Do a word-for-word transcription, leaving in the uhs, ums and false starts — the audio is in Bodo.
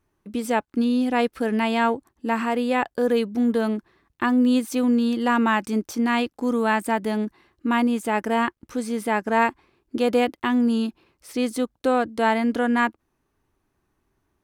बिजाबनि रायफोरनायाव लाहारीया ओरै बुंदों, आंनि जिउनि लामा दिन्थिनाय गुरुआ जादों मानिजाग्रा, फुजिजाग्रा गेदेद आंनि श्रीयुक्त द्वारेन्द्रनाथ